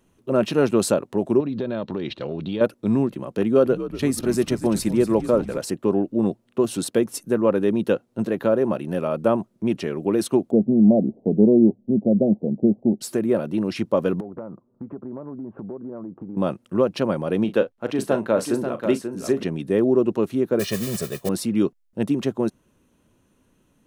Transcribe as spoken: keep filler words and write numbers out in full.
În același dosar, procurorii D N A Ploiești au audiat, în ultima perioadă, șaisprezece consilieri locali de la sectorul unu, toți suspecți de luare de mită, între care Marinela Adam, Mircea Iorgulescu, Cosmin Marius Fodoroiu, Mircea Dan Stăncescu, Steriana Dinu și Pavel Bogdan. Viceprimarul din subordinea lui Chiriman lua cea mai mare mită, acesta încasând la plic zece mii de euro după fiecare ședință de consiliu, în timp ce